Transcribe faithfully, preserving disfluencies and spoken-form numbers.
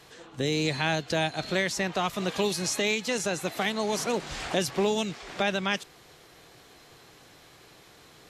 They had uh, a player sent off in the closing stages as the final whistle is blown by the match.